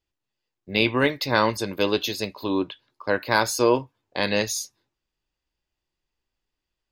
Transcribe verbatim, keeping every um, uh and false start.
Neighbouring towns and villages include Clarecastle, Ennis,